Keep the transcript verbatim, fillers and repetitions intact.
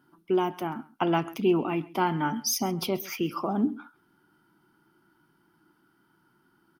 plata a l'actriu Aitana Sánchez Gijón.